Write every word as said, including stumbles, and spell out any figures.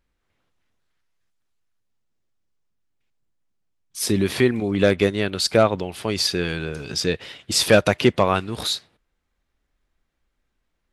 C'est le film où il a gagné un Oscar. Dans le fond, il se, c'est- il se fait attaquer par un ours.